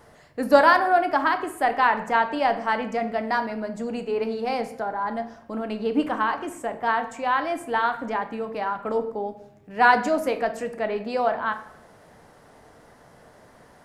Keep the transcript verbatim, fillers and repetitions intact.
इस दौरान उन्होंने कहा कि सरकार जाति आधारित जनगणना में मंजूरी दे रही है। इस दौरान उन्होंने ये भी कहा कि सरकार छियालीस लाख जातियों के आंकड़ों को राज्यों से एकत्रित करेगी और